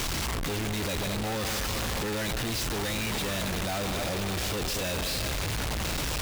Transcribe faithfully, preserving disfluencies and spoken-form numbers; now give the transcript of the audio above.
Those would need like any more. We're going to increase the range and value of footsteps.